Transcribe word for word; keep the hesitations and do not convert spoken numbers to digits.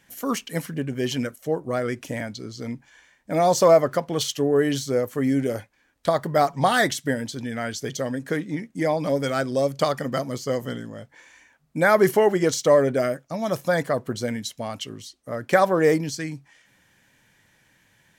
first Infantry Division at Fort Riley, Kansas. And, and I also have a couple of stories uh, for you to talk about my experience in the United States Army, because you, you all know that I love talking about myself anyway. Now, before we get started, I, I want to thank our presenting sponsors, uh, Cavalry Agency.